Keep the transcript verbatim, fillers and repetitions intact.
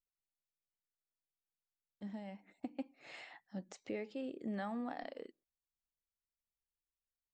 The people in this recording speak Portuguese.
É. Pior que não. é-